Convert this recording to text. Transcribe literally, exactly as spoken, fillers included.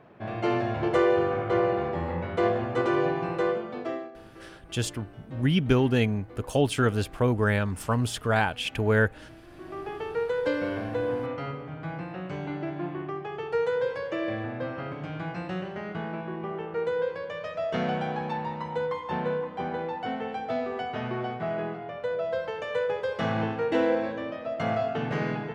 Just rebuilding the culture of this program from scratch to where